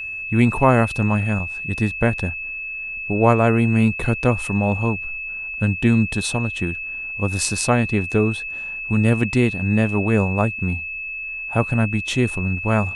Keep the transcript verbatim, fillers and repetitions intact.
You inquire after my health. It is better. But while I remain cut off from all hope, and doomed to solitude, or the society of those who never did and never will like me, how can I be cheerful and well?